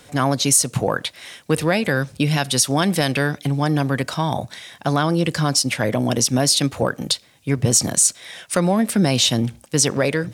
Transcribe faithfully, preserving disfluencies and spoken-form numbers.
technology support. With Rater, you have just one vendor and one number to call, allowing you to concentrate on what is most important, your business. For more information, visit rater